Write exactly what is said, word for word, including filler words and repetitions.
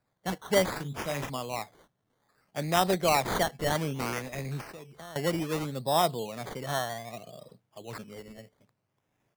That session changed my life. Another guy sat down with me and, and he said, oh, what are you reading in the Bible? And I said, oh, I wasn't reading anything.